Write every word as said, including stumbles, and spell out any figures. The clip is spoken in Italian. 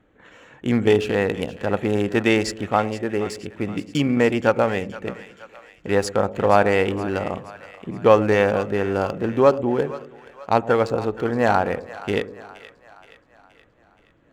Invece niente, alla fine i tedeschi fanno i tedeschi, quindi immeritatamente riescono a trovare il, il gol de- del, del due a due. Altra cosa da sottolineare che